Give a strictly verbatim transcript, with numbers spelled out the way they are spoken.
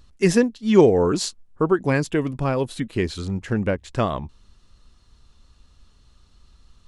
Isn't yours. Herbert glanced over the pile of suitcases and turned back to Tom.